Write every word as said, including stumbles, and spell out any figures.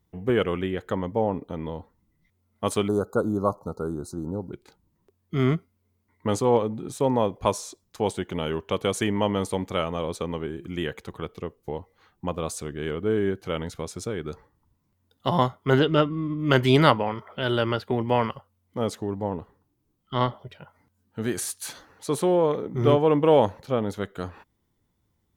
jobbigare att leka med barn än att... Alltså leka i vattnet är ju svinjobbigt. Mm. Men så, sådana pass, två stycken har jag gjort. Att jag simmar med en som tränar och sen har vi lekt och klättrat upp på madrasser och grejer. Och det är ju träningspass i sig det. Ja, men med, med dina barn? Eller med skolbarna? Nej, skolbarna. Ja, okej. Okay. Visst. Så, så det har varit en bra träningsvecka.